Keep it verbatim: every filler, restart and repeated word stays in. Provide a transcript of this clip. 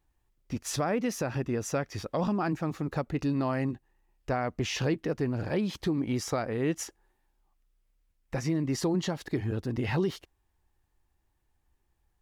Die zweite Sache, die er sagt, ist auch am Anfang von Kapitel neun. Da beschreibt er den Reichtum Israels, dass ihnen die Sohnschaft gehört und die Herrlichkeit.